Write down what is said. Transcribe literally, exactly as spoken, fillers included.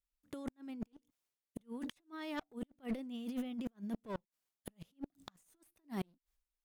ടൂർണമെന്റിൽ രൂക്ഷമായ ഒരു പട് നേരിടേണ്ടി വന്നപ്പോൾ റഹീം അസ്വസ്ഥനായി.